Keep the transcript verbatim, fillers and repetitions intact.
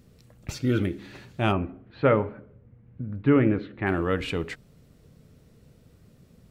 Excuse me. Um, so doing this kind of roadshow